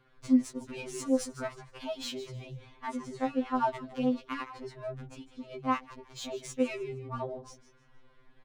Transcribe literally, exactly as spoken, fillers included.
This will be a source of gratification to me, as it is very hard to engage actors who are particularly adapted to Shakespearean roles.